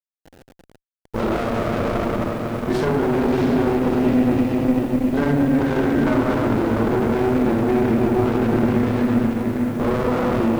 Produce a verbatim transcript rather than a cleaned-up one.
بسبب